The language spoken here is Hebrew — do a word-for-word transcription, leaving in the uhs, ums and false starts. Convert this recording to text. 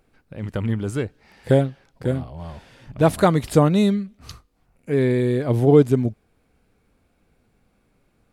הם מתאמנים לזה. כן, כן. וואו, וואו. דווקא המקצוענים עברו את זה מוקדם.